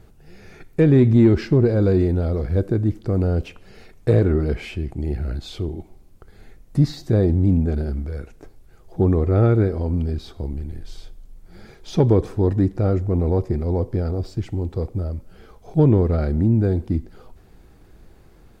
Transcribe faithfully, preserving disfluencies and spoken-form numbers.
Eléggé a sor elején áll a hetedik tanács, erről essék néhány szó. Tisztelj minden embert, honorare omnes homines. Szabad fordításban a latin alapján azt is mondhatnám, honorálj mindenkit,